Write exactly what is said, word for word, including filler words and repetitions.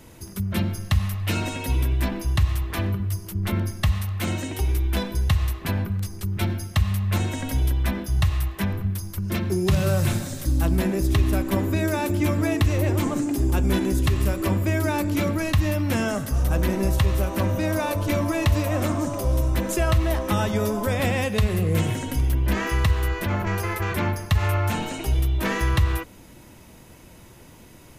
Well, administrator, come fi rock your rhythm. Administrator, come fi rock your rhythm now. Administrator, come fi rock your rhythm. Tell me, are you ready?